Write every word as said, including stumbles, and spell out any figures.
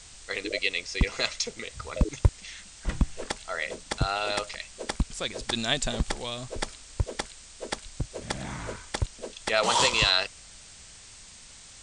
right in the beginning, so you don't have to make one. Alright, uh, okay. It's like it's been nighttime for a while. Yeah, one thing, yeah.